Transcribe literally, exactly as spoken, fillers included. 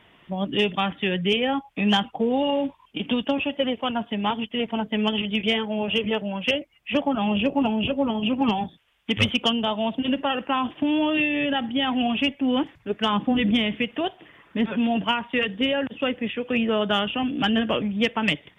Je brasse d'air, une acco. Et tout le temps, je téléphone à ses marques, je téléphone à ses marques, je dis viens ranger, viens ranger. Je relance, je relance, je relance, je relance. Et puis, c'est quand on avance. Mais le plafond, il a bien rangé tout. Hein. Le plafond est bien fait tout. Mais mon brasseur d'air, le soir, il fait chaud quand il dort dans la chambre. Maintenant, il n'y a pas mettre.